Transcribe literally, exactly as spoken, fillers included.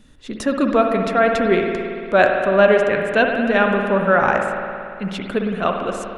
She took a book and tried to read, but the letters danced up and down before her eyes, and she couldn't help listening.